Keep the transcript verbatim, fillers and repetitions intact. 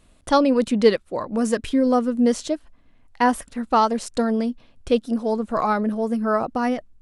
Tell me what you did it for. Was it pure love of mischief?" asked her father sternly, taking hold of her arm and holding her up by it.